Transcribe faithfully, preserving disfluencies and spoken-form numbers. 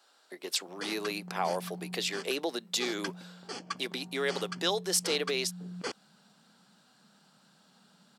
It gets really powerful because you're able to do, you're, be, you're able to build this database